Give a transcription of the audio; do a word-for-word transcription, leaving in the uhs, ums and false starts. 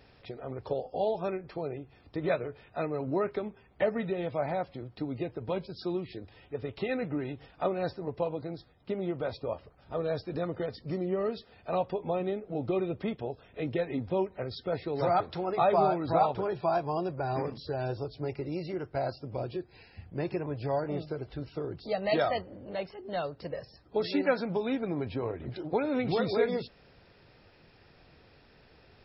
I'm going to call all one hundred twenty together, and I'm going to work them every day if I have to till we get the budget solution. If they can't agree, I'm going to ask the Republicans, give me your best offer. I'm going to ask the Democrats, give me yours, and I'll put mine in. We'll go to the people and get a vote at a special election. Prop twenty-five, Prop twenty-five on the ballot says, let's make it easier to pass the budget. Make it a majority mm. instead of two-thirds. Yeah, Meg, yeah. Said, Meg said no to this. Well, she doesn't believe in the majority. One of the things where, she said...